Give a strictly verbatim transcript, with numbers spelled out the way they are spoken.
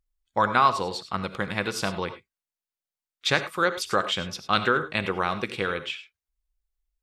or nozzles on the printhead assembly. Check for obstructions under and around the carriage.